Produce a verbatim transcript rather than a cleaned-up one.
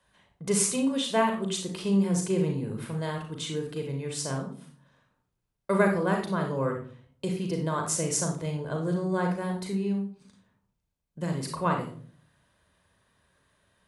Distinguish that which the king has given you from that which you have given yourself. Recollect, my lord, if he did not say something a little like that to you. That is quite it.